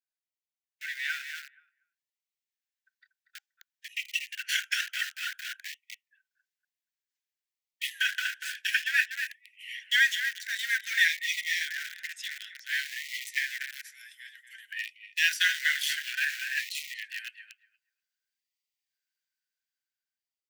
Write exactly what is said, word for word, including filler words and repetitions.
虽然没有去过，但是很想去那个地方。